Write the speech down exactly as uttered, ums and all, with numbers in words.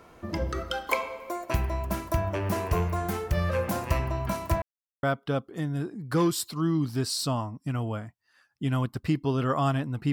Wrapped up in it goes through this song in a way, you know, with the people that are on it and the people